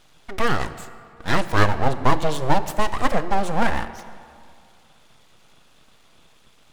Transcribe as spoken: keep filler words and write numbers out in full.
But I thought it was Budge's next that uttered those words.